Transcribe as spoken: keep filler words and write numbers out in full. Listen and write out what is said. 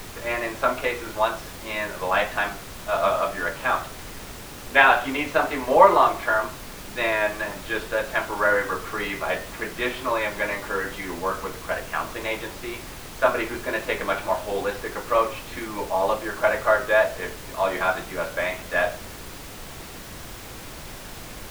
and in some cases once in the lifetime uh, of your account. Now, if you need something more long-term than just a temporary reprieve, I traditionally am going to encourage you to work with a credit counseling agency, somebody who's going to take a much more holistic approach to all of your credit card debt if all you have is U S bank debt.